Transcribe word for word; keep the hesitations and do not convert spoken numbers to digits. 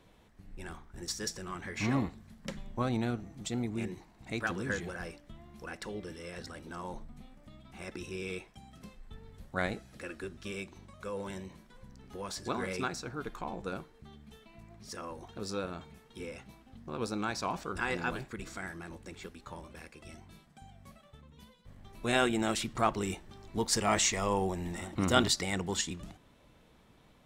you know, an assistant on her show. Mm. Well, you know, Jimmy, we and hate probably to lose heard you. what I what I told her there. I was like, no, happy here. Right. Got a good gig going. Boss is well, great. Well, it's nice of her to call, though. So. It was a. Yeah. Well, it was a nice offer. I, anyway. I was pretty firm. I don't think she'll be calling back again. Well, you know, she probably looks at our show, and, and mm-hmm. it's understandable. She